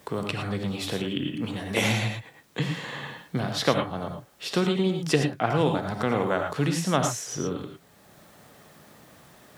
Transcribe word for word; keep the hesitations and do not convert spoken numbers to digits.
僕は基本的に一人身なんでまあしかもあの一人身じゃあろうがなかろうがクリスマス